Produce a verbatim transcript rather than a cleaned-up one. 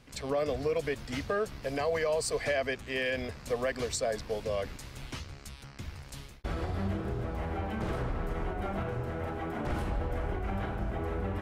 to run a little bit deeper, and now we also have it in the regular size Bulldog.